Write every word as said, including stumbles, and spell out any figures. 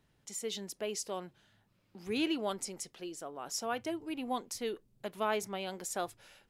decisions based on really wanting to please Allah. So I don't really want to advise my younger self,